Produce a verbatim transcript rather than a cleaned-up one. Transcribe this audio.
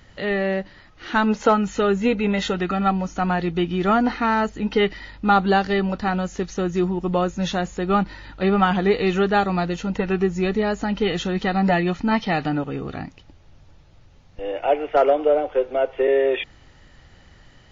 همسانسازی بیمه شدگان و مستمری بگیران هست، اینکه مبلغ متناسب سازی حقوق بازنشستگان آیا به مرحله اجرا در اومده؟ چون تعداد زیادی هستن که اشاره کردن دریافت نکردن. آقای اورنگ، عرض سلام دارم خدمت